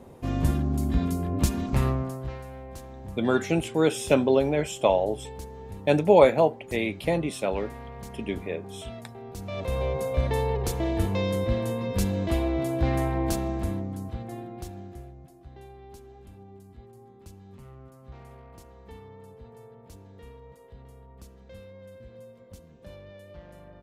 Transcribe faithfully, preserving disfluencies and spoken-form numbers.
The merchants were assembling their stalls, and the boy helped a candy seller to do his.